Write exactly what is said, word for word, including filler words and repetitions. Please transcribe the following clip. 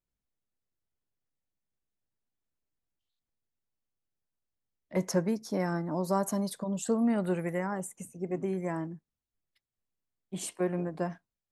E tabii ki yani. O zaten hiç konuşulmuyordur bile ya. Eskisi gibi değil yani. İş bölümü de.